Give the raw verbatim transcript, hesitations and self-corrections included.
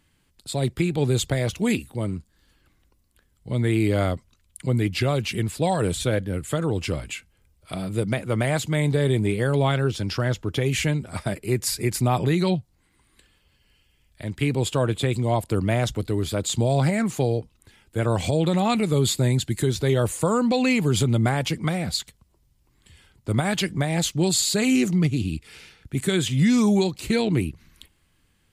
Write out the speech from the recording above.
It's like people this past week when when the uh, when the judge in Florida said, a federal judge, uh, the ma- the mask mandate in the airliners and transportation, uh, it's it's not legal. And people started taking off their masks, but there was that small handful that are holding on to those things because they are firm believers in the magic mask. The magic mask will save me because you will kill me.